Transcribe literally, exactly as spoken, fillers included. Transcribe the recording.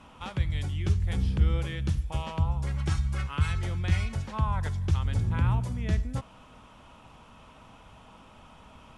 Loving and you can shoot it fall. I'm your main target. Come and help me ignore.